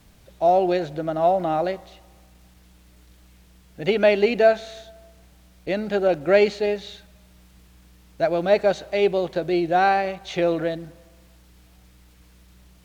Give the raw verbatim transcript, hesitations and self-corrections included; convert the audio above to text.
all wisdom and all knowledge, that he may lead us into the graces that will make us able to be thy children